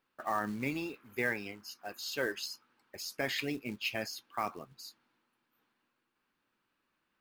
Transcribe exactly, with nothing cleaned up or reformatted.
There are many variants of serfs, especially in chess problems.